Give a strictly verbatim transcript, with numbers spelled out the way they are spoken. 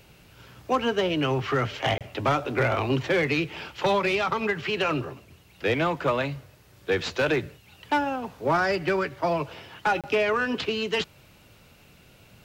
What do they know for a fact about the ground thirty, forty, a hundred feet under them? They know, Cully. They've studied. Oh, why do it, Paul? I guarantee this